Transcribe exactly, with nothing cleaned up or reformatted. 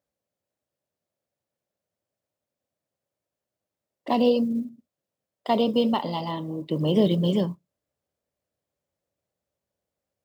Ca đêm ca đêm bên bạn là làm từ mấy giờ đến mấy giờ?